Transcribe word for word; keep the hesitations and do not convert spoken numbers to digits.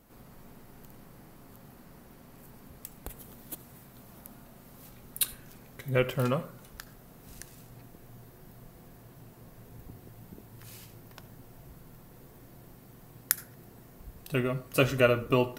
Okay, gotta turn it on. There you go. It's actually got a built